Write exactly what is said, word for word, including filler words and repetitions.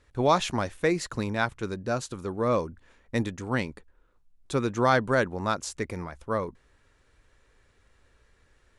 to wash my face clean after the dust of the road, and to drink, so the dry bread will not stick in my throat.